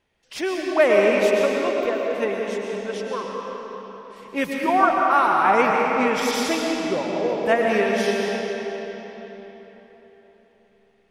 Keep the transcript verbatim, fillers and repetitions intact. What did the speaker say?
Two ways to look at things in this world. If your eye is single, that is,